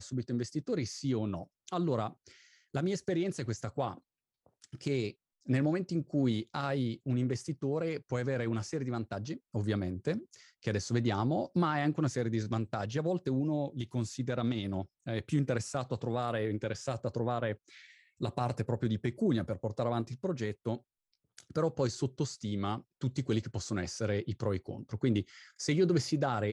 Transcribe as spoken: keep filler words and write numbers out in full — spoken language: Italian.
subito investitori, sì o no? Allora, la mia esperienza è questa qua, che nel momento in cui hai un investitore puoi avere una serie di vantaggi, ovviamente, che adesso vediamo, ma hai anche una serie di svantaggi. A volte uno li considera meno, è più interessato a trovare, interessato a trovare la parte proprio di pecunia per portare avanti il progetto, però poi sottostima tutti quelli che possono essere i pro e i contro. Quindi se io dovessi dare